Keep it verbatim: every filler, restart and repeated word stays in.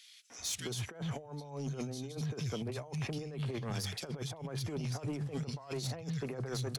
the stress hormones and the immune system, they all communicate. Right. As I tell my students, how do you think the body hangs together if it